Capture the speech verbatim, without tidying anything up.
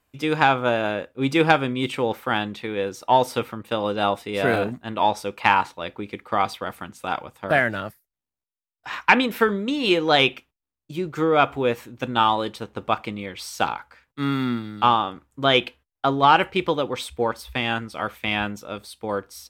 We do have a we do have a mutual friend who is also from Philadelphia True. and also Catholic. We could cross-reference that with her. Fair enough. I mean, for me, like, you grew up with the knowledge that the Buccaneers suck. Mm. Um, like, a lot of people that were sports fans are fans of sports